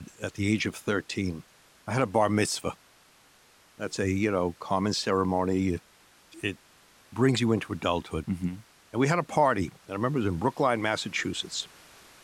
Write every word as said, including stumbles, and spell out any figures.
at the age of thirteen. I had a bar mitzvah. That's a, you know, common ceremony. It brings you into adulthood. Mm-hmm. And we had a party. And I remember it was in Brookline, Massachusetts.